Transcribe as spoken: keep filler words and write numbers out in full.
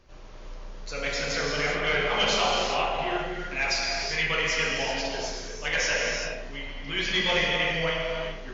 Does that make sense, everybody? I'm going to, I'm going to stop the clock here and ask if anybody's getting lost. Like I said, if we lose anybody at any point,